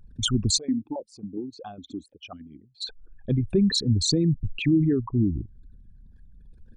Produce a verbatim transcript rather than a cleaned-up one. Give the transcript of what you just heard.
speaks with the same plot symbols as does the Chinese, and he thinks in the same peculiar groove.